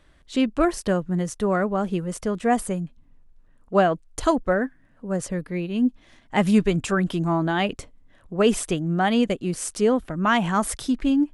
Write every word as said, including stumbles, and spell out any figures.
She burst open his door while he was still dressing. "Well, Toper," was her greeting, "have you been drinking all night? Wasting money that you steal for my housekeeping?"